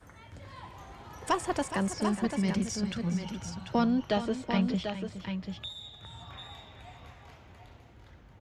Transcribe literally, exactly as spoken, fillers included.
Was hat das Ganze Was mit Medis zu tun? Und das ist eigentlich, das ist eigentlich